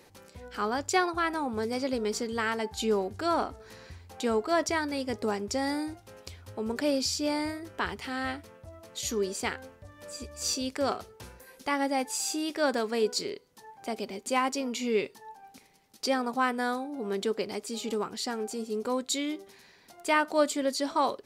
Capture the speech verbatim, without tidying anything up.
好了，这样的话呢，我们在这里面是拉了九个九个这样的一个短针，我们可以先把它数一下，七七个，大概在七个的位置再给它加进去。这样的话呢，我们就给它继续的往上进行钩织，加过去了之后，